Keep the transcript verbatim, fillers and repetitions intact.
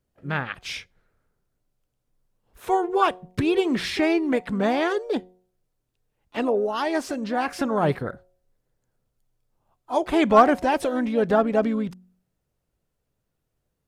match. For what? Beating Shane McMahon? And Elias and Jackson Riker. Okay, bud, if that's earned you a W W E